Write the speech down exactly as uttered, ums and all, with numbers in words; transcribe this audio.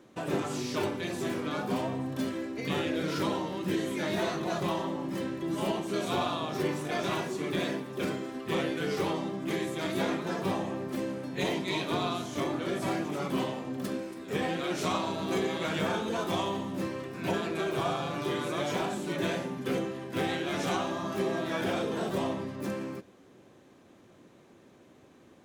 Chanter sur la bande, et le chant du gaillard d'avant montera jusqu'à la sonnette, et le chant du gaillard d'avant égayera sur le firmament, et le chant du gaillard d'avant montera jusqu'à la sonnette, et le chant du gaillard d'avant.